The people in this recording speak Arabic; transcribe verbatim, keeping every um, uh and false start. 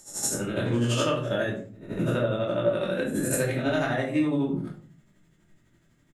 لكن مش غلط عادي. انت سكنها عادي و...